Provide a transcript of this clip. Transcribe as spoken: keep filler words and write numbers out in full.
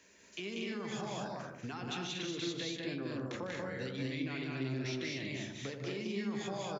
in your heart, not just through a statement or a prayer that you may not even understand, but in your heart,